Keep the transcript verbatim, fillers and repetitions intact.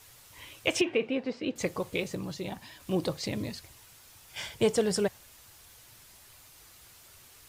Ja sitten tietysti itse kokee semmoisia muutoksia myöskin. Niin, että se oli sulle